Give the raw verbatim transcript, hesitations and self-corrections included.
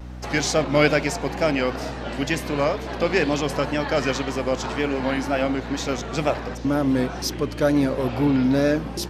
Pierwsze moje takie spotkanie od dwudziestu lat. Kto wie, może ostatnia okazja, żeby zobaczyć wielu moich znajomych. Myślę, że warto. Mamy spotkanie ogólne z